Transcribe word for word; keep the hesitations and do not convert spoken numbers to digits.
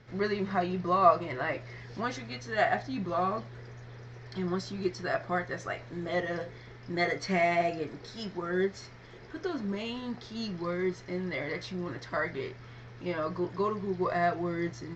really how you blog. And like once you get to that, after you blog, and once you get to that part that's like meta, meta tag and keywords, put those main keywords in there that you want to target. You know, go, go to Google AdWords and